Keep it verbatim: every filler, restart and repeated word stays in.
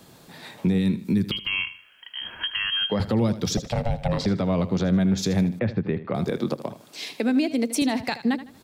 niin, niin kun ehkä luettu sillä tavalla, kun se ei mennyt siihen estetiikkaan tietyllä tapaa. Ja mä mietin, että siinä ehkä nä-